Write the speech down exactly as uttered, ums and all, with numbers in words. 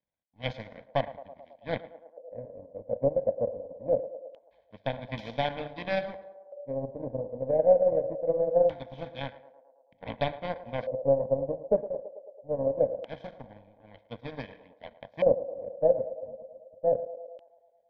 no es el reparto que pide Fillol, é a importación de que aportan os millóns. Están dicindo, dame un dinero, que eu utilizo o que me dé a gana e a ti te lo voy a dar en decisión de algo. Por lo tanto, nós que estamos dando un texto, non lo llevan. Eso é como unha especie de encantación, de Estado, de Estado.